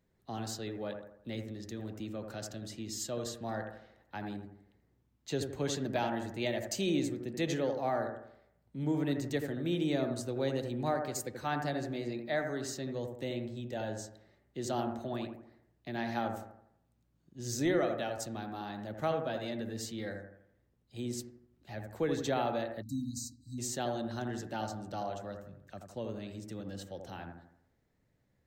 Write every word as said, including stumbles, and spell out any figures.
honestly, what Nathan is doing with Devo Customs. He's so smart. I mean, just pushing the boundaries with the N F Ts, with the digital art, moving into different mediums, the way that he markets, the content is amazing. Every single thing he does is on point, and I have zero doubts in my mind that probably by the end of this year, he's have quit his job at Adidas. He's selling hundreds of thousands of dollars worth of clothing. He's doing this full time.